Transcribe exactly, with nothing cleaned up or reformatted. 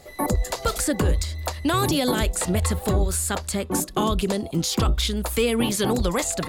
Books are good. Nadia likes metaphors, subtext, argument, instruction, theories and all the rest of